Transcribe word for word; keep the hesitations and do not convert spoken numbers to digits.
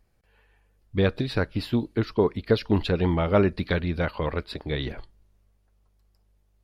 Beatriz Akizu Eusko Ikaskuntzaren magaletik ari da jorratzen gaia.